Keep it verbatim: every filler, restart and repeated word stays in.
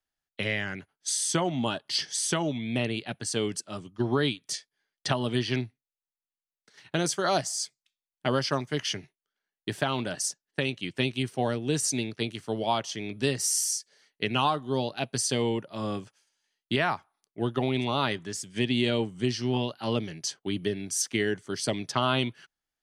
and so much, so many episodes of great television. And as for us at Restaurant Fiction, you found us. Thank you. Thank you for listening. Thank you for watching this inaugural episode of, yeah, we're going live, this video visual element. We've been scared for some time.